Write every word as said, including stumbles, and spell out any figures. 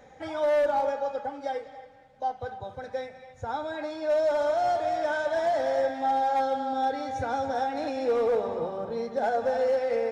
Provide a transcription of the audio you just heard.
और आवे वो तो ठम जाए बाबा भोपण कहे सावणी और आवे मारी सावणी और जावे।